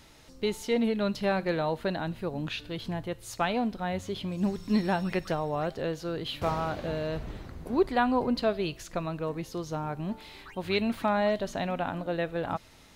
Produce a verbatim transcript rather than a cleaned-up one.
Bisschen hin und her gelaufen, in Anführungsstrichen. Hat jetzt zweiunddreißig Minuten lang gedauert. Also ich war äh, gut lange unterwegs, kann man glaube ich so sagen. Auf jeden Fall das ein oder andere Level ab.